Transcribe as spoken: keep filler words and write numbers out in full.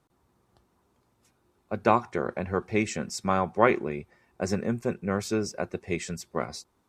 A doctor and her patient smile brightly as an infant nurses at the patient's breast.